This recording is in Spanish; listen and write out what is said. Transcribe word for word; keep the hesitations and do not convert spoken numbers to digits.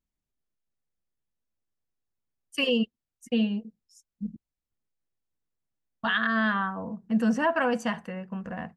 Sí, sí. Wow. Entonces aprovechaste de comprar.